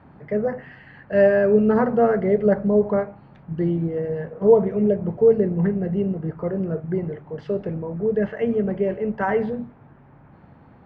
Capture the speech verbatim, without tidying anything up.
هكذا. آه والنهارده جايب لك موقع بي هو بيقوم لك بكل المهمة دي، انه بيقارن لك بين الكورسات الموجودة في اي مجال انت عايزه